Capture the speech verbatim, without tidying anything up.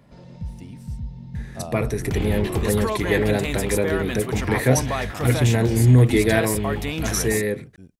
partes que tenían compañías que ya no eran tan grandes ni tan complejas, al final no llegaron a ser